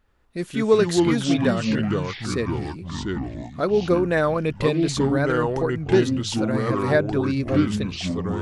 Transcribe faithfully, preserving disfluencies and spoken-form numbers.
If you will excuse me, Doctor, said he, I will go now and attend to some rather important business that I have had to leave unfinished.